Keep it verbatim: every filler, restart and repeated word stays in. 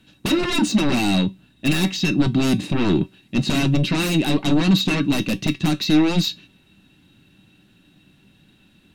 Every once in a while, an accent will bleed through. And so I've been trying, I, I want to start like a TikTok series